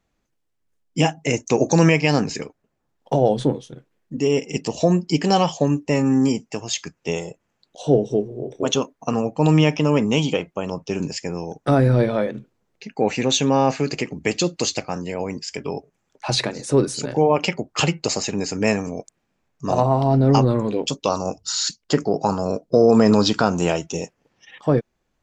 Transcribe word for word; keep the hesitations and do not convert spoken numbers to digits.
いや、えっと、お好み焼き屋なんですよ。ああ、そうなんですね。で、えっと、本、行くなら本店に行ってほしくって、ほうほうほうほう。まあ一応、あの、お好み焼きの上にネギがいっぱい乗ってるんですけど、はいはいはい。結構広島風って結構べちょっとした感じが多いんですけど、確かに、そうですね。そこは結構カリッとさせるんですよ、麺を。まあああ、なるあ、ほどなるほど。ちょっとあの、す結構あの、多めの時間で焼いて、はい。